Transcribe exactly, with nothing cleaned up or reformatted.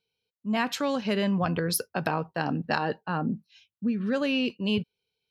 natural hidden wonders about them that um, we really need